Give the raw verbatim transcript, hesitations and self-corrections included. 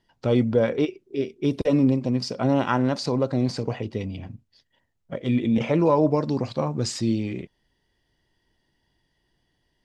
طيب ايه ايه, إيه تاني اللي انت نفسك؟ انا عن نفسي اقول لك انا نفسي اروح ايه تاني يعني. اللي اللي حلو قوي برضو رحتها بس.